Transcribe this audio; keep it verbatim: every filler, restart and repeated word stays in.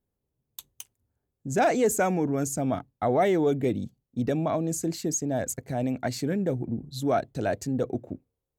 Za a iya samun ruwan sama a wayewar gari idan ma'aunin Celsius yana tsakanin ashirin da hudu zuwa talatin da uku.